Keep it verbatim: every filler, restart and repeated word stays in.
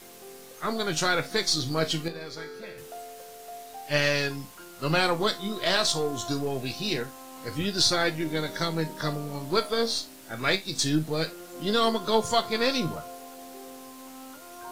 I'm going to try to fix as much of it as I can. And no matter what you assholes do over here, if you decide you're going to come and come along with us, I'd like you to, but you know I'm going to go fucking anyway.